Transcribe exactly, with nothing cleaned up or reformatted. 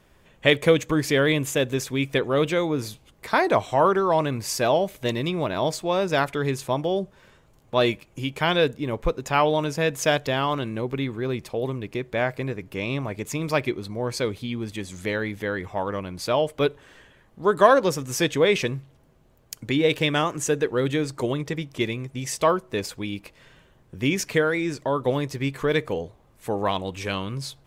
Head coach Bruce Arians said this week that Rojo was kind of harder on himself than anyone else was after his fumble. Like, he kind of, you know, put the towel on his head, sat down, and nobody really told him to get back into the game. Like, it seems like it was more so he was just very, very hard on himself. But regardless of the situation, B A came out and said that Rojo's going to be getting the start this week. These carries are going to be critical for Ronald Jones.